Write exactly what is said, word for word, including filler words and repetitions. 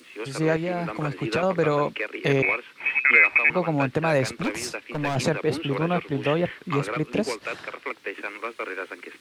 Sí, sí, había como escuchado, pero eh, como el tema de splits, como hacer split uno, split dos y split tres.